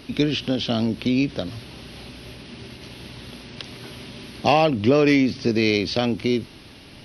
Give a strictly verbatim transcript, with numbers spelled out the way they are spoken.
Krishna Sankirtana. All glories to the Sankirtana.